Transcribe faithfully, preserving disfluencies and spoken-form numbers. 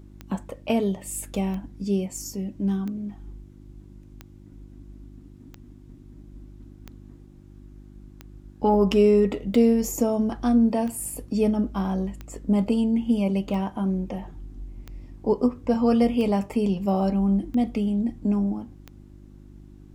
att älska Jesu namn. Åh Gud, du som andas genom allt med din heliga ande och uppehåller hela tillvaron med din nåd.